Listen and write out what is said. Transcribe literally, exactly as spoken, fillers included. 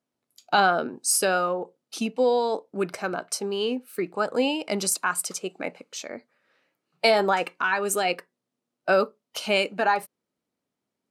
Um, so people would come up to me frequently and just ask to take my picture. And like, I was like, okay, but I